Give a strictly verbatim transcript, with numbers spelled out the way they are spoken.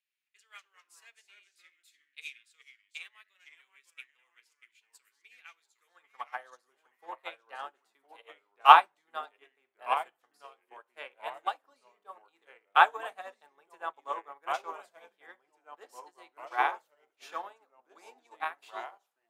is around one seventy to two eighty. So am I going to notice a lower resolution? So for me, I was going from a higher resolution four K down to two K. I do not get a benefit from seeing four K, and likely you don't either. I went ahead and linked it down below, but I'm going to show it on the screen here. This is a graph showing when you actually